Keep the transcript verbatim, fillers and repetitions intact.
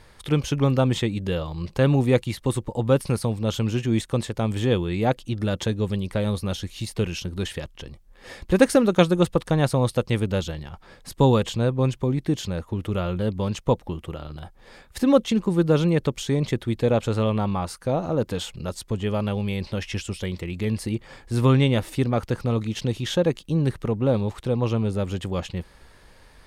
w którym przyglądamy się ideom, temu w jaki sposób obecne są w naszym życiu i skąd się tam wzięły, jak i dlaczego wynikają z naszych historycznych doświadczeń. Pretekstem do każdego spotkania są ostatnie wydarzenia, społeczne bądź polityczne, kulturalne bądź popkulturalne. W tym odcinku wydarzenie to przyjęcie Twittera przez Elona Muska, ale też nadspodziewane umiejętności sztucznej inteligencji, zwolnienia w firmach technologicznych i szereg innych problemów, które możemy zawrzeć właśnie